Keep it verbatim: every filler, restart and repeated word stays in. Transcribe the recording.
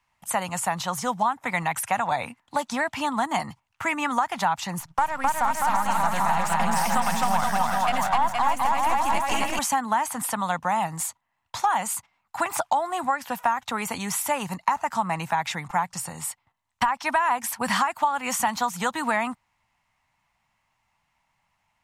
Setting essentials you'll want for your next getaway, like European linen, premium luggage options, buttery soft Italian leather bags, and so much more. And it's all priced at fifty to eighty percent less than similar brands. Plus, Quince only works with factories that use safe and ethical manufacturing practices. Pack your bags with high-quality essentials you'll be wearing